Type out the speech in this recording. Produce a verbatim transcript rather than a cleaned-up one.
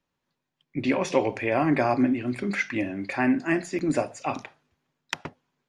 Die Osteuropäer gaben in ihren fünf Spielen keinen einzigen Satz ab.